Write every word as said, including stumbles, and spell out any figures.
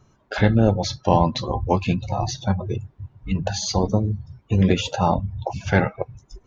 Kramer was born to a working-class family in the southern English town of Fareham.